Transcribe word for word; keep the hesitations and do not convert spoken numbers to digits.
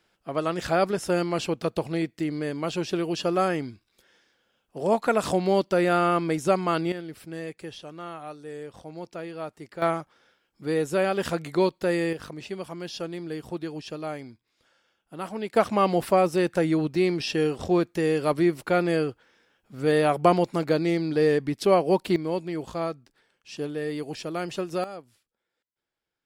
אבל אני חייב לסיים משהו, אותה תוכנית עם משהו של ירושלים. רוק על החומות היה מיזם מעניין לפני כשנה על חומות העיר העתיקה, וזה היה לחגיגות חמישים וחמש שנים לאיחוד ירושלים. אנחנו ניקח מהמופע הזה את היהודים שערכו את רביב קנר ו-ארבע מאות נגנים לביצוע רוקי מאוד מיוחד של ירושלים של זהב.